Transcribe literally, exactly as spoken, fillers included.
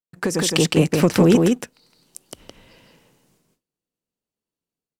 közös képét, fotóit.